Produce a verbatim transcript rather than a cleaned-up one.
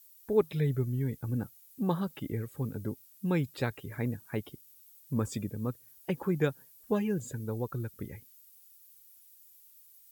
ꯄꯣꯠ ꯂꯩꯕ ꯃꯤꯑꯣꯏ ꯑꯃꯅ ꯃꯍꯥꯛꯀꯤ ꯏꯌꯔꯐꯣꯟ ꯑꯗꯨ ꯃꯩ ꯆꯥꯛꯈꯤ ꯍꯥꯏꯅ ꯍꯥꯏꯈꯤ꯫ ꯃꯁꯤꯒꯤꯗꯃꯛ ꯑꯩꯈꯣꯏꯗ ꯋꯥꯌꯦꯜꯁꯪꯗ ꯋꯥꯀꯠꯂꯛꯄ ꯌꯥꯏ꯫